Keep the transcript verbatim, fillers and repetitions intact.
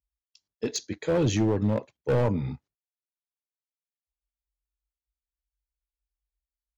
It's because you were not born.